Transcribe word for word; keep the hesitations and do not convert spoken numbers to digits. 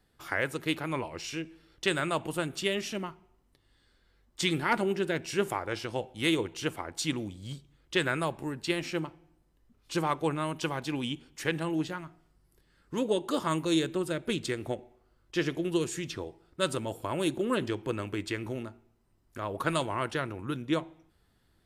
孩子可以看到老师，这难道不算监视吗？警察同志在执法的时候也有执法记录仪，这难道不是监视吗？执法过程当中，执法记录仪全程录像啊。如果各行各业都在被监控，这是工作需求，那怎么环卫工人就不能被监控呢？啊，我看到网上这样一种论调。